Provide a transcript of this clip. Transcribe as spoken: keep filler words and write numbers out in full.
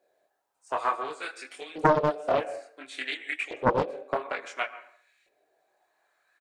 Saccharose, Zitronensäure, Salz und Chili, Hydrochlorid kommen bei Geschmack.